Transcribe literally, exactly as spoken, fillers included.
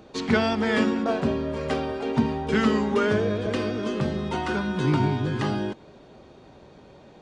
It's coming back to welcome me.